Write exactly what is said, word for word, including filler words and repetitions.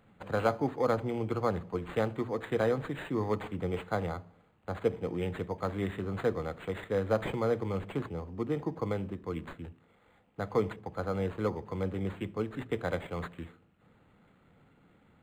strażaków oraz niemundurowanych policjantów otwierających siłowo drzwi do mieszkania. Następne ujęcie pokazuje siedzącego na krześle zatrzymanego mężczyznę w budynku komendy policji. Na końcu pokazane jest logo Komendy Miejskiej Policji w Piekarach Śląskich.